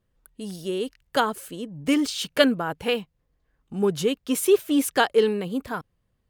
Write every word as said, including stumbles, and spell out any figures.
یہ کافی دل شکن بات ہے۔ مجھے کسی فیس کا علم نہیں تھا۔